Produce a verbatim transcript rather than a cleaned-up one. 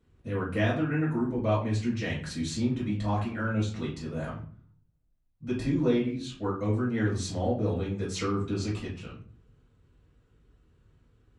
They were gathered in a group about Mister Jenks, who seemed to be talking earnestly to them. The two ladies were over near the small building that served as a kitchen.